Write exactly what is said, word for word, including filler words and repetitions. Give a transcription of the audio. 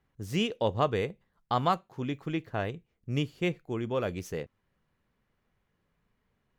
যি অভাৱে আমাক খুলি খুলি খাই নিঃশেষ কৰিব লাগিছে